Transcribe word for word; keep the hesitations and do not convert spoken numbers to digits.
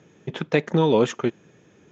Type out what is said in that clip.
muito tecnológico.